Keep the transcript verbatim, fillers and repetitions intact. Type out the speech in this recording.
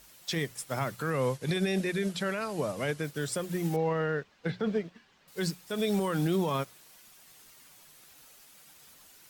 chicks, the hot girl, and then it didn't turn out well, right? That there's something more, there's something, there's something more nuanced